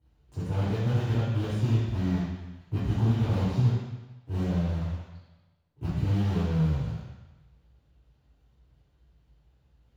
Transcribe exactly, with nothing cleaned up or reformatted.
C'est un gamin des crèmes glacées les plus, les plus connus d'Argentine. Et, euh, et puis, euh,